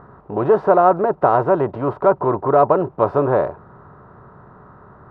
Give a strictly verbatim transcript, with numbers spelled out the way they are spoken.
مجھے سلاد میں تازہ لیٹیوس کا کرکراپن پسند ہے۔